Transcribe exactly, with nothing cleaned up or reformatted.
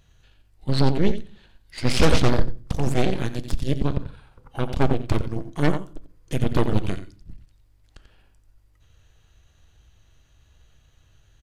Aujourd'hui, je cherche à trouver un équilibre entre le tableau un et le tableau deux.